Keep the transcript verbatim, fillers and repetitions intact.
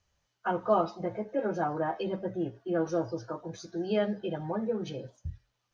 El cos d'aquest pterosaure era petit i els ossos que el constituïen eren molt lleugers.